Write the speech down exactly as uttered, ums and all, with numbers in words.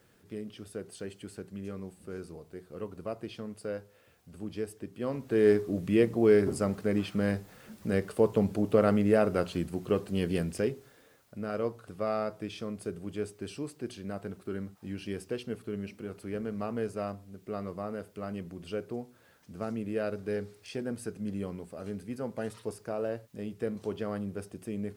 pięćset do sześciuset milionów złotych. Rok dwa tysiące dwudziesty piąty ubiegły zamknęliśmy kwotą półtora miliarda, czyli dwukrotnie więcej. Na rok dwa tysiące dwudziesty szósty, czyli na ten, w którym już jesteśmy, w którym już pracujemy, mamy zaplanowane w planie budżetu dwa miliardy siedemset milionów, a więc widzą Państwo skalę i tempo działań inwestycyjnych,